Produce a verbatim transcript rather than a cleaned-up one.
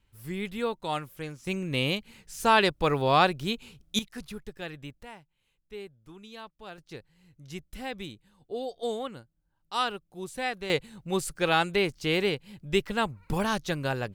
Video conferencing ने साढ़े परोआर गी इकजुट करी दित्ता ऐ ते दुनिया भर च जित्थै बी ओह् होन, हर कुसै दे मुस्करांदे चेह्‌रे दिक्खना बड़ा चंगा लग्गेआ।